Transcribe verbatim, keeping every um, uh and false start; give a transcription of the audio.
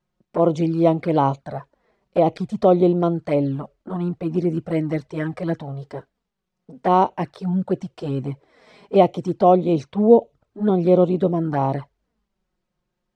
porgigli anche l'altra, e a chi ti toglie il mantello non impedire di prenderti anche la tunica. Dà a chiunque ti chiede, e a chi ti toglie il tuo non glielo ridomandare.